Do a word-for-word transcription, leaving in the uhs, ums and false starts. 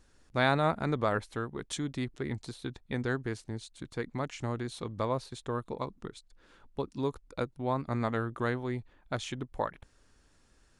Diana and the barrister were too deeply interested in their business to take much notice of Bella's hysterical outburst, but looked at one another gravely as she departed.